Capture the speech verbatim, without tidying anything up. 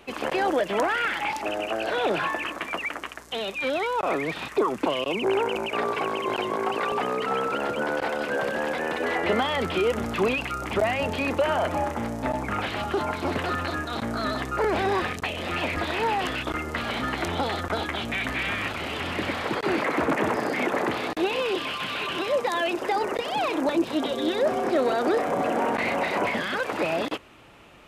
It's filled with rocks. It is stupid. Come on, kid. Tweak, try and keep up. Hey, these aren't so bad once you get used to them. I'll say.